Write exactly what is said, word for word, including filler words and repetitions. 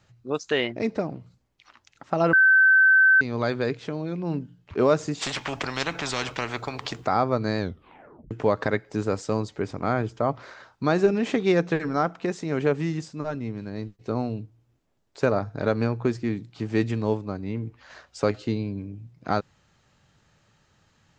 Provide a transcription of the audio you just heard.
Gostei. Então, falaram assim, o live action eu não. Eu assisti, tipo, o primeiro episódio pra ver como que tava, né? Tipo, a caracterização dos personagens e tal. Mas eu não cheguei a terminar porque, assim, eu já vi isso no anime, né? Então, sei lá, era a mesma coisa que, que ver de novo no anime. Só que em